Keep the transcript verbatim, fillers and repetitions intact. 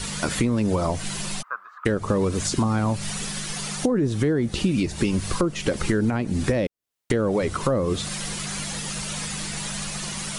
not feeling well," said the Scarecrow with a smile, "for it is very tedious being perched up here night and day to scare away crows."